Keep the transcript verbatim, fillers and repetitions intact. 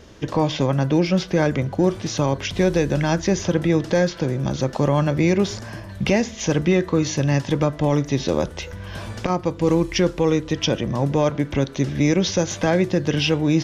Kosova na dužnosti Aljbin Kurti saopštio da je donacija Srbije u testovima za koronavirus gest Srbije koji se ne treba politizovati. Papa poručio političarima u borbi protiv virusa stavite državu